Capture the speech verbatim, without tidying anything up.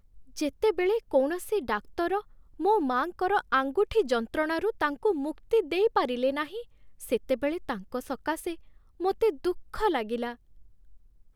ଯେତେବେଳେ କୌଣସି ଡାକ୍ତର ମୋ ମା'ଙ୍କର ଆଙ୍ଗୁଠି ଯନ୍ତ୍ରଣାରୁ ତାଙ୍କୁ ମୁକ୍ତି ଦେଇପାରିଲେ ନାହିଁ, ସେତେବେଳେ ତାଙ୍କ ସକାଶେ ମୋତେ ଦୁଃଖ ଲାଗିଲା।